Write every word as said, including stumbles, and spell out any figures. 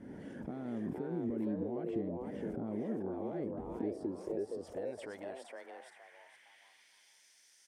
Um, for everybody watching, uh, what a ride this is. This has been. It's regular.